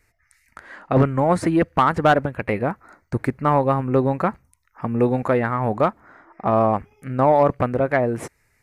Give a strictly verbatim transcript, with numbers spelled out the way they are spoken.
अब नौ से ये पाँच बार में कटेगा तो कितना होगा हम लोगों का हम लोगों का यहाँ होगा नौ और पंद्रह का एल